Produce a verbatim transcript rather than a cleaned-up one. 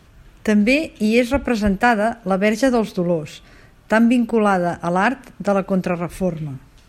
També hi és representada la Verge dels Dolors, tan vinculada a l'art de la Contrareforma.